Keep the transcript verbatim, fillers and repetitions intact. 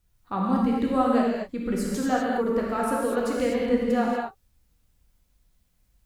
அம்மா திட்டுவாங்க, இப்படி சுற்றுலாக்கு கொடுத்த காசை தொலைச்சிட்டேன்னு தெரிஞ்சா.